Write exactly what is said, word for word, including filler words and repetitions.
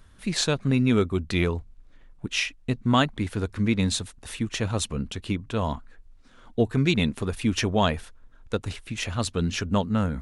He certainly knew a good deal, which it might be for the convenience of the future husband to keep dark, or convenient for the future wife that the future husband should not know.